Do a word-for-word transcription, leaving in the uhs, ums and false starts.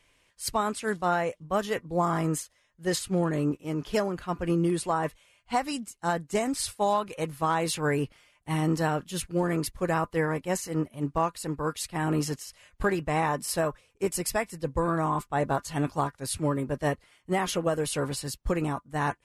sponsored by Budget Blinds this morning in Kale and Company News Live. Heavy, uh, dense fog advisory and uh, just warnings put out there. I guess in, in Bucks and Berks counties, it's pretty bad. So it's expected to burn off by about ten o'clock this morning. But that National Weather Service is putting out that